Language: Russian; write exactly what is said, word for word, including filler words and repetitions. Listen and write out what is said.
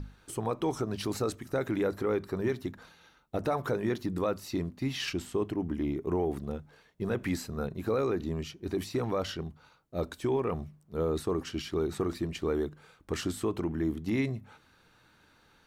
Суматоха, начался спектакль, я открываю конвертик, а там в конверте двадцать семь тысяч шестьсот рублей ровно. И написано: Николай Владимирович, это всем вашим актерам, сорок шесть человек, сорок семь человек, по шестьсот рублей в день.